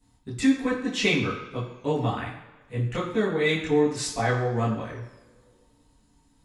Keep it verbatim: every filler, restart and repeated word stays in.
The two quit the chamber of Oh My and took their way toward the spiral runway.